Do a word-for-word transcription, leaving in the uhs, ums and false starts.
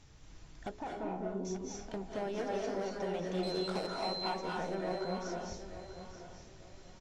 Apart from rules, employers also have to maintain a record of all past and present workers.